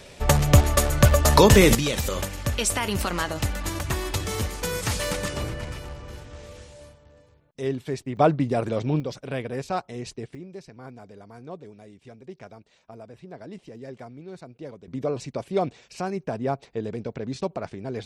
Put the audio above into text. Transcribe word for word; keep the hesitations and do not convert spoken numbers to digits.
COPE Bierzo. Estar informado. El Festival Villar de los Mundos regresa este fin de semana de la mano de una edición dedicada a la vecina Galicia y al Camino de Santiago. Debido a la situación sanitaria, el evento previsto para finales